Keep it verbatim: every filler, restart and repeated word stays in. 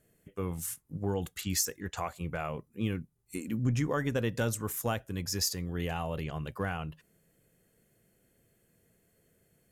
of world peace that you're talking about, you know, it, would you argue that it does reflect an existing reality on the ground?